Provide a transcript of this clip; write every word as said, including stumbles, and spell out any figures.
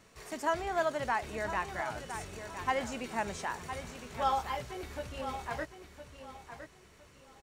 So tell me a little bit about your background. About your background. How did you become a chef? How did you become well, a chef? I've been cooking well, ever since.